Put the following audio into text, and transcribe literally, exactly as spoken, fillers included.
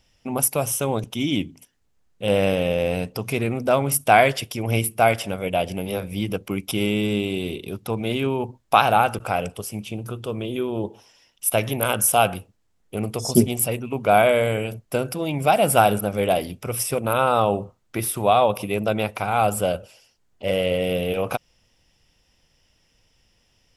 numa situação aqui, é, tô querendo dar um start aqui, um restart, na verdade, na minha vida, porque eu tô meio parado, cara. Eu tô sentindo que eu tô meio estagnado, sabe? Eu não tô Sim. conseguindo sair do lugar, tanto em várias áreas, na verdade, profissional, pessoal, aqui dentro da minha casa. É, eu